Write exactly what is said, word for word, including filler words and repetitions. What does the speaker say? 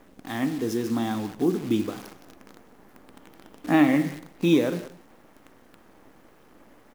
and this is my output B bar. And here